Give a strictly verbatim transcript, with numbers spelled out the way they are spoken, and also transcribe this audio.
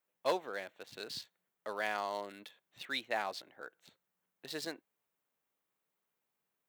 overemphasis around three thousand hertz. This isn't